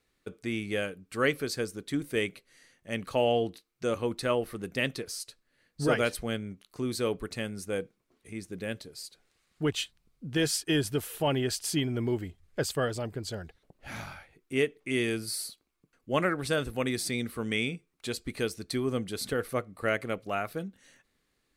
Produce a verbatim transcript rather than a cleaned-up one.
But the uh, Dreyfus has the toothache and called the hotel for the dentist. So right. that's when Clouseau pretends that he's the dentist. Which, this is the funniest scene in the movie, as far as I'm concerned. It is one hundred percent the funniest scene for me, just because the two of them just start fucking cracking up laughing.